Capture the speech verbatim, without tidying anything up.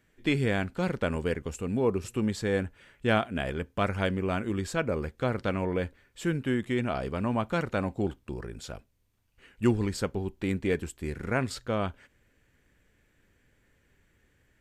tiheään kartanoverkoston muodostumiseen, ja näille parhaimmillaan yli sadalle kartanolle syntyikin aivan oma kartanokulttuurinsa. Juhlissa puhuttiin tietysti ranskaa,